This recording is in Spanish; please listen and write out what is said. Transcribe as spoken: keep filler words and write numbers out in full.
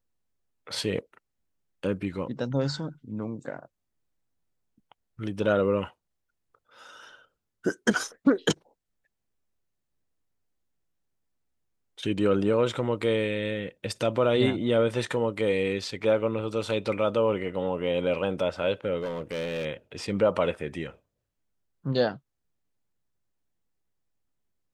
Sí, épico. Quitando eso, nunca. Literal, bro. Sí, tío, el Diego es como que está por ahí Ya. y a veces como que se queda con nosotros ahí todo el rato porque como que le renta, ¿sabes? Pero como que siempre aparece, tío. Ya.